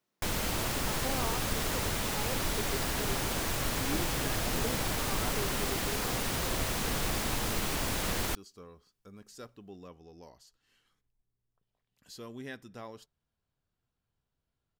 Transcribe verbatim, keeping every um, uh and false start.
Just a, an acceptable level of loss. So we had the dollar